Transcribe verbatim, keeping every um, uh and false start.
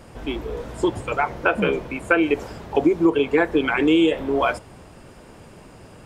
في صدفه بحته، فبيسلم او بيبلغ الجهات المعنيه انه